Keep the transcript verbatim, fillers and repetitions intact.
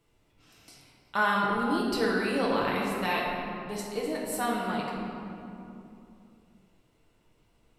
Um, we need to realize that this isn't some like